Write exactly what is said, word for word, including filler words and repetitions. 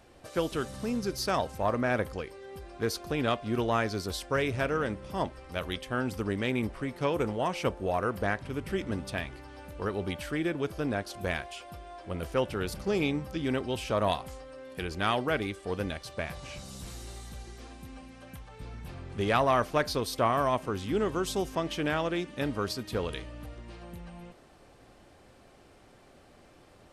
filter cleans itself automatically. This cleanup utilizes a spray header and pump that returns the remaining pre-coat and wash-up water back to the treatment tank, where it will be treated with the next batch. When the filter is clean, the unit will shut off. It is now ready for the next batch. The Alar FlexoStar offers universal functionality and versatility.